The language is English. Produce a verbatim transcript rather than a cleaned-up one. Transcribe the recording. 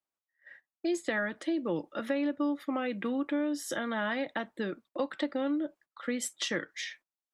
Is there a table available for my daughters and I at the Octagon Christchurch?